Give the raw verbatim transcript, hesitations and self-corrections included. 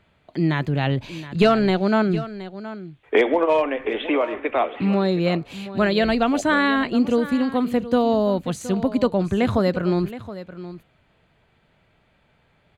natural. Jon, egunon. Egunon, Estíbaliz, ¿qué tal? Muy bien. Bueno, Jon, hoy vamos a introducir un concepto pues un poquito complejo de pronunciar.